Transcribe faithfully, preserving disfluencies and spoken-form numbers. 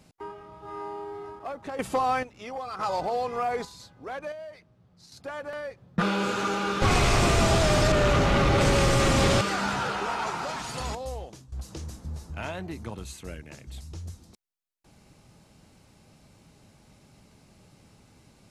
Okay, fine. You want to have a horn race? Ready? Steady. Now that's a horn. And it got us thrown out.